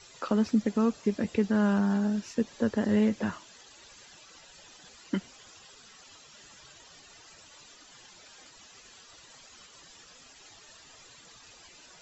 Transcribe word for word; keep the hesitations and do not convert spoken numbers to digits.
خلاص انت جاوبت، يبقى كده ستة تلاتة.